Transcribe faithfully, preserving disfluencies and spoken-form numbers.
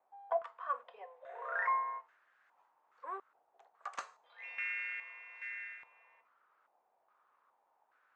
pumpkin.